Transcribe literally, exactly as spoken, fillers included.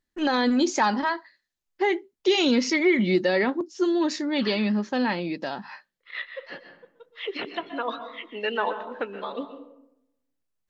那你想它，它电影是日语的，然后字幕是瑞典语和芬兰语的。你大脑，你的脑子很忙。